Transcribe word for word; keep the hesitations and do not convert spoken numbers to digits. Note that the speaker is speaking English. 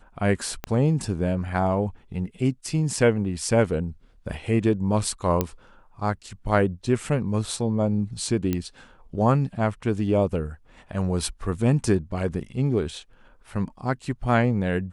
I explained to them how, in eighteen seventy-seven, the hated Moscow occupied different Muslim cities one after the other, and was prevented by the English from occupying their